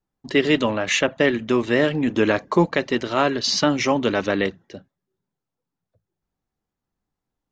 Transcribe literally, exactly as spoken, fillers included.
Enterré dans la chapelle d'Auvergne de la cocathédrale Saint-Jean de La Valette.